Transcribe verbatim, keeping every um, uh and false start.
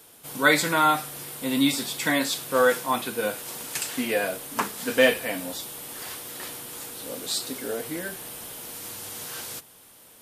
razor knife and then use it to transfer it onto the the, uh, the bed panels. So I'll just stick it right here.